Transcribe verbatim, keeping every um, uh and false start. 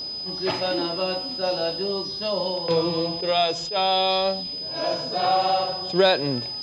Thrust, threatened.